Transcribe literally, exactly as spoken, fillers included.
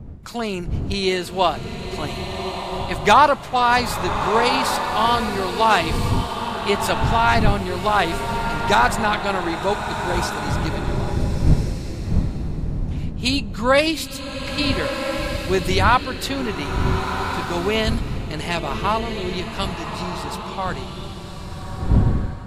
clean, he is what? Clean. If God applies the grace on your life, it's applied on your life, and God's not going to revoke the grace that he's given you. He graced Peter with the opportunity to go in and have a hallelujah come to Jesus party.